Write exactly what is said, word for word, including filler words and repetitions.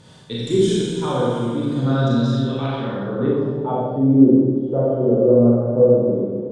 It gives you the power to repeat commands in a single usher, but leaves it up to you to structure your grammar accordingly.